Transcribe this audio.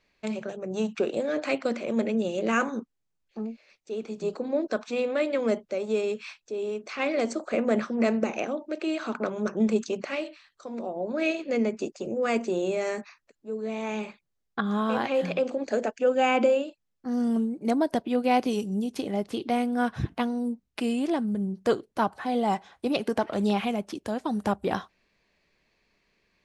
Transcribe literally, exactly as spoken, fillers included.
hoặc là mình di chuyển á, thấy cơ thể mình nó nhẹ lắm. Ừm. Chị thì chị cũng muốn tập gym ấy, nhưng mà tại vì chị thấy là sức khỏe mình hông đảm bảo, mấy cái hoạt động mạnh thì chị thấy không ổn ấy, nên là chị chuyển qua chị, à, tập yoga. Ờ, Em hay thì ờ. em cũng thử tập yoga đi. Ừm, nếu mà tập yoga thì như chị là chị đang, ơ, đăng ký là mình tự tập hay là giống dạng tự tập ở nhà hay là chị tới phòng tập vậy?